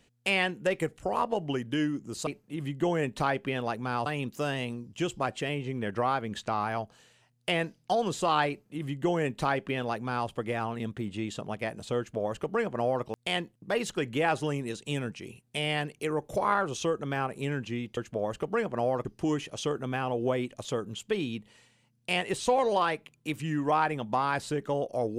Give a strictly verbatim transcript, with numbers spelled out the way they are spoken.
And they could probably do the same if you go in and type in like my same thing just by changing their driving style. And on the site, if you go in and type in like miles per gallon, M P G, something like that in the search bar, it's going to bring up an article. And basically, gasoline is energy. And it requires a certain amount of energy. Search bar, it's going to bring up an article to push a certain amount of weight, a certain speed. And it's sort of like if you're riding a bicycle or